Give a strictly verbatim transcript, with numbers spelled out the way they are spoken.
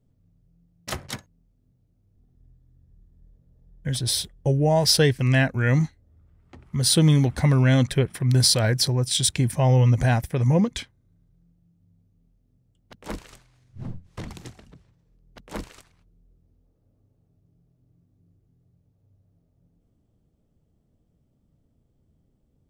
There's a, a wall safe in that room. I'm assuming we'll come around to it from this side, so let's just keep following the path for the moment.